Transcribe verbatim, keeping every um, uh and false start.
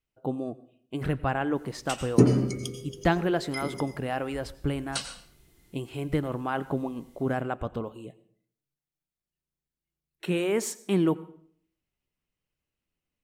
como en reparar lo que está peor, y tan relacionados con crear vidas plenas en gente normal como en curar la patología. Que es en lo